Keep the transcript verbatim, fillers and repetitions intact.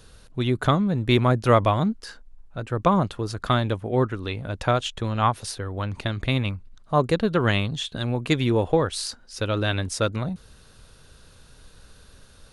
Will you come and be my drabant? A drabant was a kind of orderly attached to an officer when campaigning. I'll get it arranged, and we'll give you a horse, said Olenin suddenly.